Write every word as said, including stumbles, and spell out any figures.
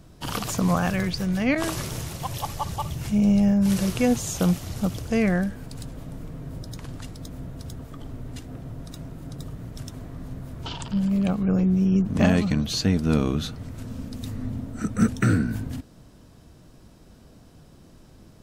Put some ladders in there. And I guess some up there. You don't really need that. Yeah, you can save those.